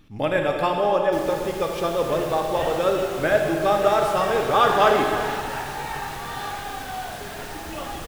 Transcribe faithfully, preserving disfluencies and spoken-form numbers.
મને નકામો અને ઉતરતી કક્ષાનો બલ્બ આપવા બદલ મેં દુકાનદાર સામે રાડ પાડી.